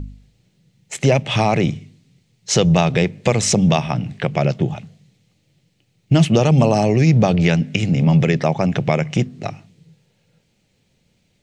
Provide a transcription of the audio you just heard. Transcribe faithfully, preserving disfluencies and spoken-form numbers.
setiap hari sebagai persembahan kepada Tuhan. Nah, saudara, melalui bagian ini memberitahukan kepada kita